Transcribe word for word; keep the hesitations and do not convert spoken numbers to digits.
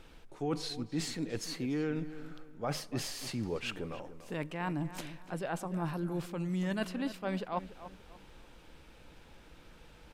kurz ein bisschen erzählen, was ist Sea-Watch genau? Sehr gerne. Also erst auch mal Hallo von mir natürlich, ich freue mich auch